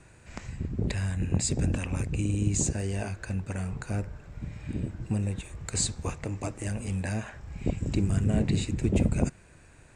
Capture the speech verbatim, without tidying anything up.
Dan sebentar lagi saya akan berangkat menuju ke sebuah tempat yang indah, di mana di situ juga